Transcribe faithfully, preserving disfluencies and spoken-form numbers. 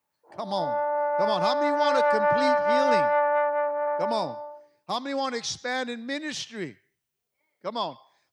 Come on. Come on. How many want a complete healing? Come on. How many want to expand in ministry? Come on.